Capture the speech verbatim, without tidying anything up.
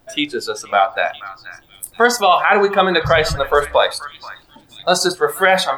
teaches us about that. First of all, how do we come into Christ in the first place? Let's just refresh. I'm